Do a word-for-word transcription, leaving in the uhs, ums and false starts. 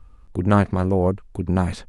Good night, my lord, good night.